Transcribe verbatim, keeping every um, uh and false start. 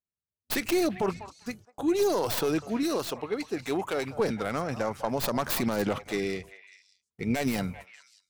Se quedó por de curioso, de curioso, porque viste, el que busca encuentra, ¿no? Es la famosa máxima de los que engañan.